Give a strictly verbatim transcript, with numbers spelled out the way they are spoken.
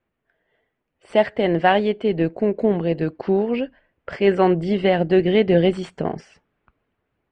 Certaines variétés de concombres et de courges présentent divers degrés de résistance.